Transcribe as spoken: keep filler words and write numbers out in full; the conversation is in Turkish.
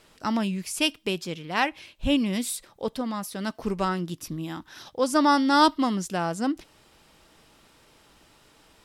Ama yüksek beceriler henüz otomasyona kurban gitmiyor. O zaman ne yapmamız lazım?